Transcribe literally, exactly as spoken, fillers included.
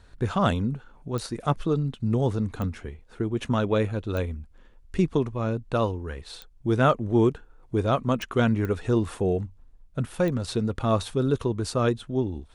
Behind was the upland northern country through which my way had lain, peopled by a dull race, without wood, without much grandeur of hill form, and famous in the past for little besides wolves.